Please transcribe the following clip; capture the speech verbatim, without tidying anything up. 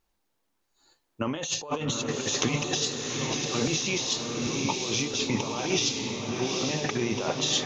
Només poden ser prescrites per servicis d'oncologia hospitalaris degudament acreditats.